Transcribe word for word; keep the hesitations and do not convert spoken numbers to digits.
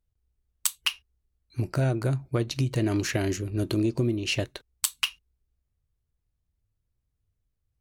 mukaaga wagigaita na mushanju nootunga ikumi n'ishatu.